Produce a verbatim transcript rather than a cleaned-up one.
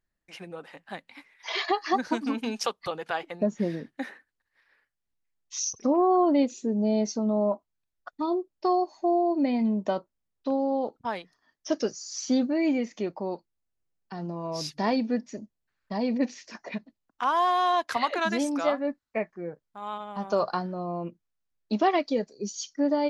いるので、はい。ちょっとね、大変。確かに。そうですね。その、関東方面だと、はい。ちょっと渋いですけど、こう、あの、渋い。大仏、大仏とか、ああ、鎌倉ですか？神社仏閣、ああと、あの、茨城だと牛久大